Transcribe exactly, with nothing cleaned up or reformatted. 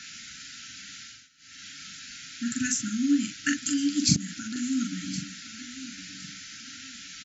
На красном море отлично погрелась.